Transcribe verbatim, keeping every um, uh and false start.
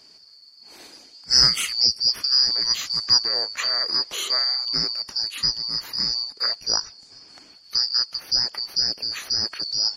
Yes, unfortunately, the dog outside in the proximity field at one. They met the flock of falcons, flock of one.